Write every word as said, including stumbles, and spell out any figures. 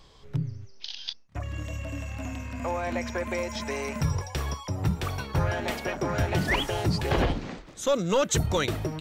O L X पे बेच दे, O L X पे, O L X पे बेच दे। So no chip coin.